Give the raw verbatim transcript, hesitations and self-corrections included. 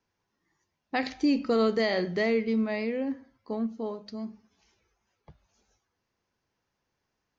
Articolo del Daily Mail con foto.